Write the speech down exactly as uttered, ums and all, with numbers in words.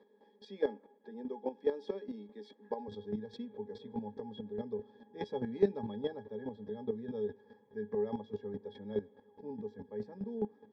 sigan teniendo confianza y que vamos a seguir así, porque así como estamos entregando esas viviendas, mañana estaremos entregando viviendas de, del programa sociohabitacional Juntos en Paysandú.